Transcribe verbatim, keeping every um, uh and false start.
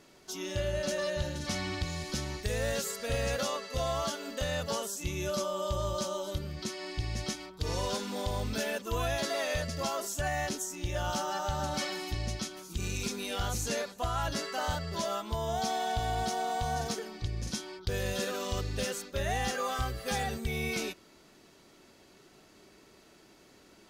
Te espero con devoción. Cómo me duele tu ausencia y me hace falta tu amor. Pero te espero, ángel mío.